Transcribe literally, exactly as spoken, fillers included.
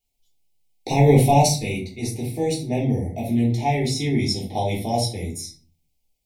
Pyrophosphate is the first member of an entire series of polyphosphates.